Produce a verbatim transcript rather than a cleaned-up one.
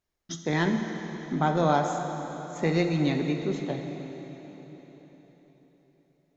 Ostean, badoaz, zereginak dituzte.